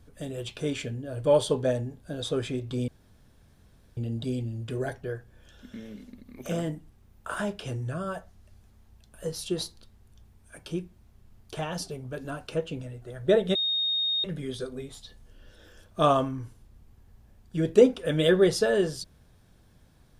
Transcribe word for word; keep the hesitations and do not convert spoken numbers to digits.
and education. I've also been an associate dean and dean and director. Mm, okay. And I cannot, it's just, I keep casting but not catching anything. I'm getting interviews at least. Um, you would think, I mean, everybody says